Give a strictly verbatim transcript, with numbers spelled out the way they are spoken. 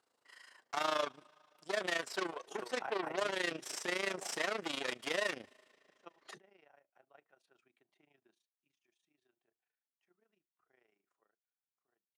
Um, yeah, man, so it looks so like I, we're I, running San Soundy again. So today, I, I'd like us, as we continue this Easter season, to, to really pray for, for a